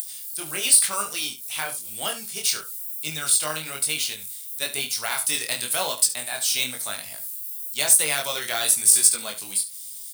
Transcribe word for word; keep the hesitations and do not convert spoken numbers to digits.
The Rays currently have one pitcher in their starting rotation that they drafted and developed, and that's Shane McClanahan. Yes, they have other guys in the system like Luis